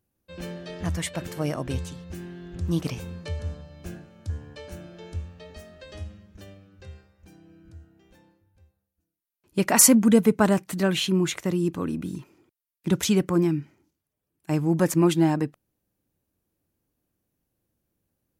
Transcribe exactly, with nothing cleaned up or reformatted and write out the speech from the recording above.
Natož pak tvoje oběti. Nikdy. Jak asi bude vypadat další muž, který ji políbí? Kdo přijde po něm? A je vůbec možné, aby